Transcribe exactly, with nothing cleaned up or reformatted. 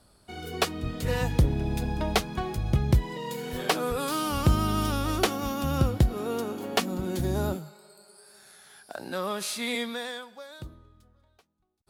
Yeah. Ooh, yeah. I know she meant well.